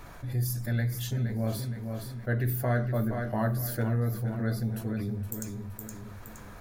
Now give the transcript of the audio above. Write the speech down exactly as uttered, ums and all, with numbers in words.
His election was ratified by the party's Federal Congress in Turin.